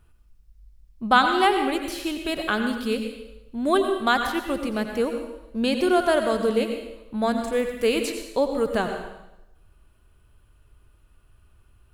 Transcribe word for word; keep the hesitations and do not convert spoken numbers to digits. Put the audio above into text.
বাংলার মৃৎশিল্পের আঙিকে মূল মাতৃপ্রতিমাতেও মেদুরতার বদলে মন্ত্রের তেজ ও প্রতাপ।